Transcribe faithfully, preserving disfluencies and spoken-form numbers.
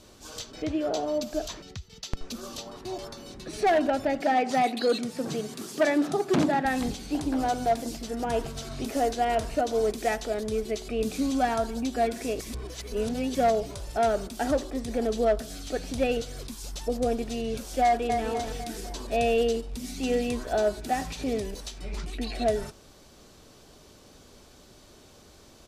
video, but sorry about that, guys. I had to go do something, but I'm hoping that I'm speaking loud enough into the mic because I have trouble with background music being too loud and you guys can't see me. So um, I hope this is gonna work. But today we're going to be starting out a series of factions because